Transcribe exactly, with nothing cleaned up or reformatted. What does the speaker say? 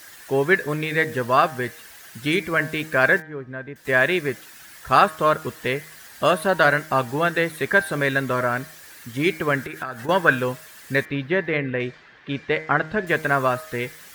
Covid ਉੱਨੀ ਦੇ ਜਵਾਬ ਵਿੱਚ ਜੀ ਟਵੰਟੀ ਕਾਰਜ ਯੋਜਨਾ ਦੀ ਤਿਆਰੀ ਵਿੱਚ ਖਾਸ ਤੌਰ ਉੱਤੇ ਅਸਾਧਾਰਨ ਆਗੂਆਂ ਦੇ ਸਿਖਰ ਸੰਮੇਲਨ ਦੌਰਾਨ ਜੀ ਟਵੰਟੀ ਆਗੂਆਂ ਵੱਲੋਂ ਨਤੀਜੇ ਦੇਣ ਲਈ ਕੀਤੇ ਅਣਥੱਕ ਯਤਨਾਂ ਵਾਸਤੇ